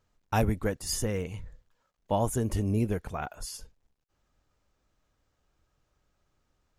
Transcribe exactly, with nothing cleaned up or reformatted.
I regret to say, falls into neither class.